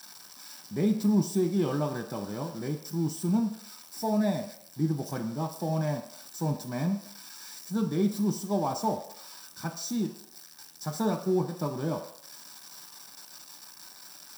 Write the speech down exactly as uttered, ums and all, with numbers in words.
레이트루스에게 연락을 했다고 그래요. 레이트루스는 펀의 리드 보컬입니다. 펀의 프론트맨. 그래서 레이트루스가 와서 같이 작사 작곡을 했다고 그래요.